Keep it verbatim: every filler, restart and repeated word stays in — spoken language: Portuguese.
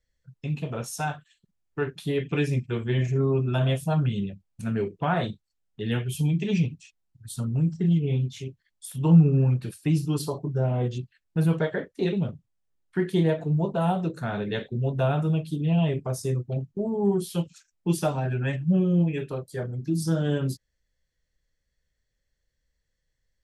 Tem que abraçar, porque, por exemplo, eu vejo na minha família, no meu pai, ele é uma pessoa muito inteligente, uma pessoa muito inteligente, estudou muito, fez duas faculdades, mas meu pai é carteiro, mano. Porque ele é acomodado, cara. Ele é acomodado naquele, ah, eu passei no concurso, o salário não é ruim, eu tô aqui há muitos anos.